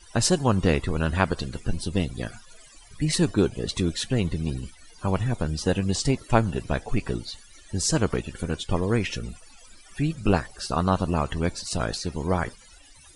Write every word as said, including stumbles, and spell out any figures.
I said one day to an inhabitant of Pennsylvania, "Be so good as to explain to me how it happens that an estate founded by Quakers is celebrated for its toleration. Freed blacks are not allowed to exercise civil rights,